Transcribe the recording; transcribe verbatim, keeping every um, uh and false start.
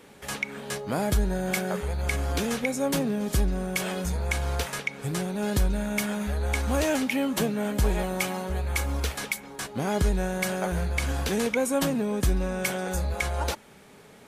Mabina, baby, I'm in it tonight. Na na na na, my I'm dreaming I'm going. Mabina, baby, I'm in it tonight.